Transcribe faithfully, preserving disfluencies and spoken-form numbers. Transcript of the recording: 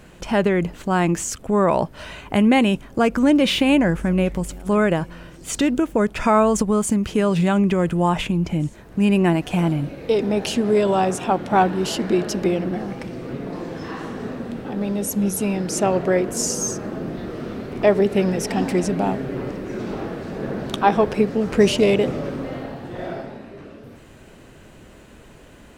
tethered flying squirrel. And many, like Linda Shaner from Naples, Florida, stood before Charles Willson Peale's Young George Washington, leaning on a cannon. It makes you realize how proud you should be to be an American. I mean, this museum celebrates everything this country's about. I hope people appreciate it.